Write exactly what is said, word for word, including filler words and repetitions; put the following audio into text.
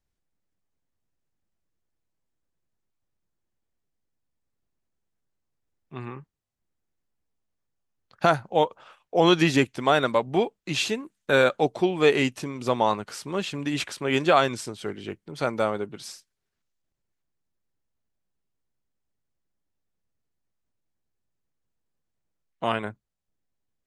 Hı hı. Heh, o onu diyecektim aynen bak bu işin e, okul ve eğitim zamanı kısmı. Şimdi iş kısmına gelince aynısını söyleyecektim. Sen devam edebilirsin. Aynen.